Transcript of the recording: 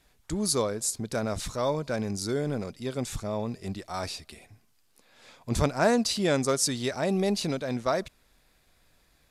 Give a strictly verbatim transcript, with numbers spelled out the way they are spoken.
Du sollst mit deiner Frau, deinen Söhnen und ihren Frauen in die Arche gehen. Und von allen Tieren sollst du je ein Männchen und ein Weibchen